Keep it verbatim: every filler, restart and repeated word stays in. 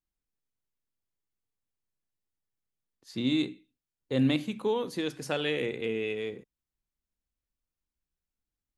Sí, en México, si ves que sale, eh,